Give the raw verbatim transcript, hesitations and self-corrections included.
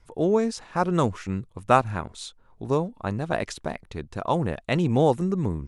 I've always had a notion of that house, although I never expected to own it any more than the moon.